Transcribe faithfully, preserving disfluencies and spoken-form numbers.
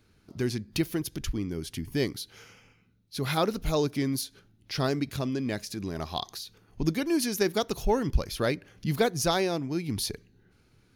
There's a difference between those two things. So how do the Pelicans try and become the next Atlanta Hawks? Well, the good news is they've got the core in place, right? You've got Zion Williamson.